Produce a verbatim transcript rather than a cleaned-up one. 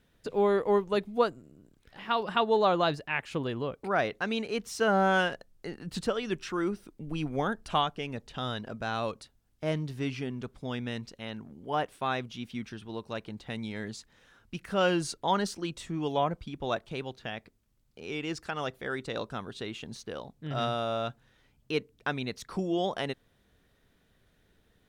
or or like what how how will our lives actually look? Right. I mean, it's uh to tell you the truth, we weren't talking a ton about end vision deployment and what five G futures will look like in ten years because honestly, to a lot of people at Cable Tech, it is kind of like fairy tale conversation still. Mm-hmm. Uh, it, I mean, it's cool and it